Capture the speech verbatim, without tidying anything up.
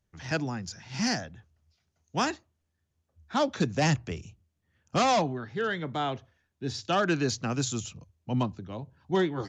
headlines ahead. What? How could that be? Oh, we're hearing about the start of this. Now, this was a month ago. We're, we're